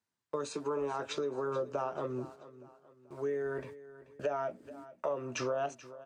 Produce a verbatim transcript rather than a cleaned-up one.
or Sabrina actually wear that um weird that um dress